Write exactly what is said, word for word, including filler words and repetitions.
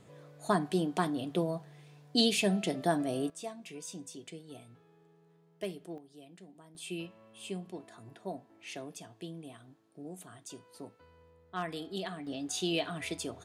患病半年多，医生诊断为僵直性脊椎炎，背部严重弯曲，胸部疼痛，手脚冰凉，无法久坐。二零一二年七月二十九